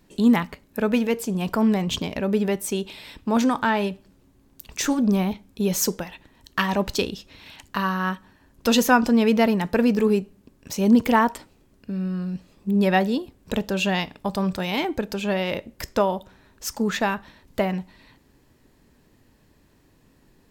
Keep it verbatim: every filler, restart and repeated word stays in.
inak, robiť veci nekonvenčne, robiť veci možno aj čudne je super. A robte ich. A to, že sa vám to nevydarí na prvý, druhý, siedmikrát, mm, nevadí, pretože o tom to je, pretože kto skúša, ten